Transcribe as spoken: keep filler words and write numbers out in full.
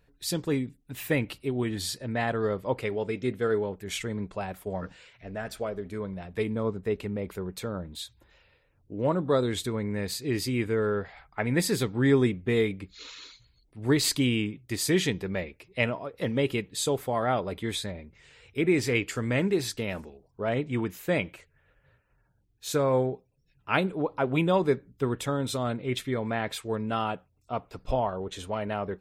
simply think it was a matter of, okay, well, they did very well with their streaming platform, and that's why they're doing that. They know that they can make the returns. Warner Brothers doing this is either, I mean, this is a really big, risky decision to make, and and make it so far out, like you're saying. It is a tremendous gamble, right? You would think. So I, we know that the returns on H B O Max were not up to par, which is why now they're